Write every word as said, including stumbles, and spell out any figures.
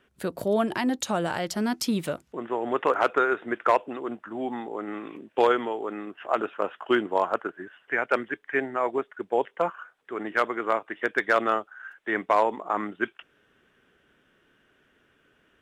Für Krohn eine tolle Alternative. Unsere Mutter hatte es mit Garten und Blumen und Bäume und alles, was grün war, hatte sie es. Sie hat am siebzehnten August Geburtstag und ich habe gesagt, ich hätte gerne den Baum am siebten